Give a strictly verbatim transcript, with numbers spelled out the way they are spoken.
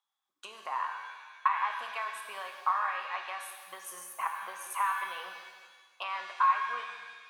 do that. I, I think I would just be like, all right, I guess this is this is happening, and I would